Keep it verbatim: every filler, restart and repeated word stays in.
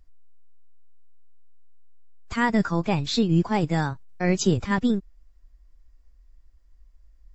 它的口感是愉快的，而且它并